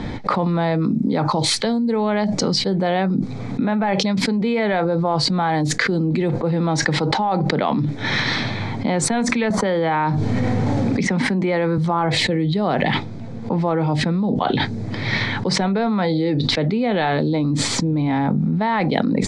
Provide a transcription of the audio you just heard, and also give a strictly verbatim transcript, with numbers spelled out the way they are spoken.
Kommer jag kosta under året och så vidare. Men verkligen fundera över vad som är ens kundgrupp och hur man ska få tag på dem. Sen skulle jag säga liksom fundera över varför du gör det och vad du har för mål. Och sen behöver man ju utvärdera längs med vägen.